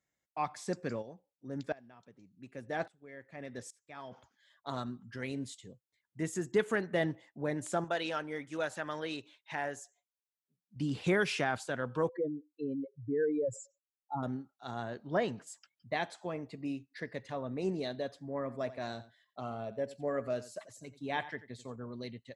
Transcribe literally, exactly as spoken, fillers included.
occipital lymphadenopathy, because that's where kind of the scalp um, drains to. This is different than when somebody on your U S M L E has the hair shafts that are broken in various um, uh, lengths. That's going to be trichotillomania. That's more of like a uh, that's more of a psychiatric disorder related to